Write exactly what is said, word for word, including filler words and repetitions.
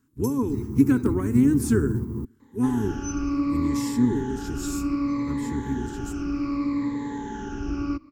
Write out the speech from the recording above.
Whoa, he got the right answer. Whoa. And Yeshua was just, I'm sure he was just